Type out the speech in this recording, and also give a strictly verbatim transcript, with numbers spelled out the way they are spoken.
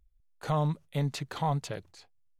come into contact